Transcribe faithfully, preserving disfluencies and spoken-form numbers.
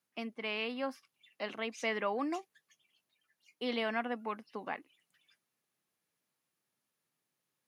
entre ellos el rey Pedro primero y Leonor de Portugal.